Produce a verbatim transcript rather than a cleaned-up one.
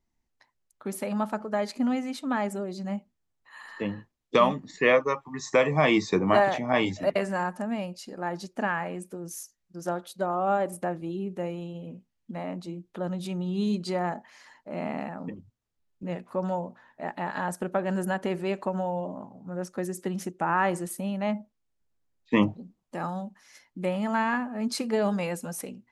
Cursei em uma faculdade que não existe mais hoje, né? Sim. É, Então, você é da publicidade raiz, você é do marketing raiz, né? é, exatamente, lá de trás dos, dos outdoors da vida e, né, de plano de mídia, é, Sim. né, como é, as propagandas na T V como uma das coisas principais, assim, né? Sim. Então, bem lá, antigão mesmo, assim.